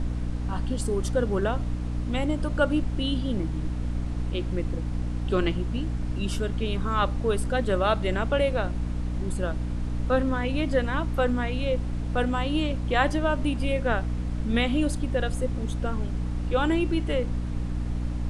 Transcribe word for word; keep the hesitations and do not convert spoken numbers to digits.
आखिर सोचकर बोला, मैंने तो कभी पी ही नहीं। एक मित्र, क्यों नहीं पी? ईश्वर के यहाँ आपको इसका जवाब देना पड़ेगा। दूसरा, फरमाइए जनाब, फरमाइए फरमाइए, क्या जवाब दीजिएगा? मैं ही उसकी तरफ से पूछता हूँ, क्यों नहीं पीते?